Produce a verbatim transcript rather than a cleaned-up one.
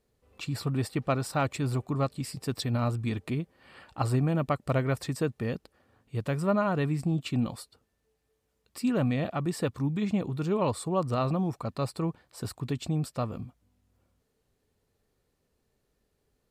číslo dvě stě padesát šest z roku dva tisíce třináct sbírky a zejména pak paragraf třicet pět je takzvaná revizní činnost. Cílem je, aby se průběžně udržoval soulad záznamů v katastru se skutečným stavem.